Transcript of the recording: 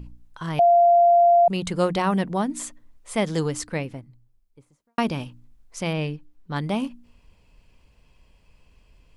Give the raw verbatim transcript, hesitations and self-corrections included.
I me to go down at once, said Louis Craven. This is Friday. Say, Monday?